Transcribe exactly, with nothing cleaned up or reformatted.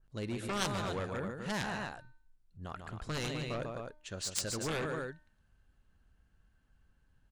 Lady Fawn, however, had not complained, but just said a word.